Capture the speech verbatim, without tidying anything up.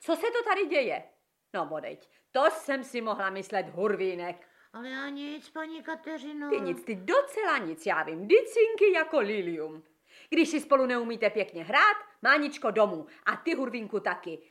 Co se to tady děje? No bodeď, to jsem si mohla myslet hurvínek. Ale já nic, paní Kateřino. Ty nic, ty docela nic, já vím, dicinky jako lilium. Když si spolu neumíte pěkně hrát, Máničko domů a ty, Hurvínku, taky.